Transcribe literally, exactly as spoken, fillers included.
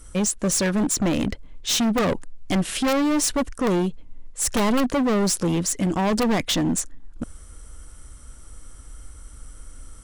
the servant's maid. She woke, and furious with glee, scattered the rose leaves in all directions,